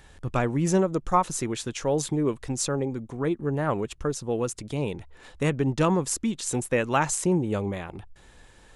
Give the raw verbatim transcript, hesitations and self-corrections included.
But by reason of the prophecy which the Trolls knew of concerning the great renown which Perceval was to gain, they had been dumb of speech since they had last seen the young man.